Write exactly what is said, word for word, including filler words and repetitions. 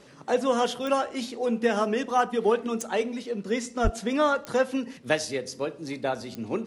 Also, Herr Schröder, ich und der Herr Milbrat, wir wollten uns eigentlich im Dresdner Zwinger treffen. Was jetzt? Wollten Sie da sich einen Hund